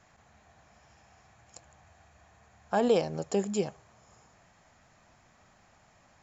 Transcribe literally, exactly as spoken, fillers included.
але ну ты где